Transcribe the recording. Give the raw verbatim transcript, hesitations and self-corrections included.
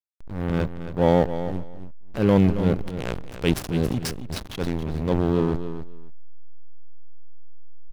bo Elon SpaceX strzelił znowu